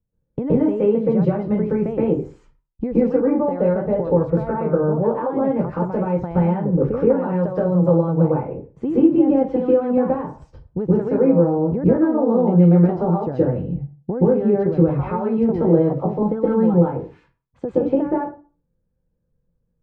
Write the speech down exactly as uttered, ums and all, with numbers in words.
in a safe and judgment-free space. Your cerebral therapist or prescriber will outline a customized plan with clear milestones along the way, so you can get to feeling your best. With Cerebral, you're not alone in your mental health journey. We're here to empower you to live a fulfilling life. So take that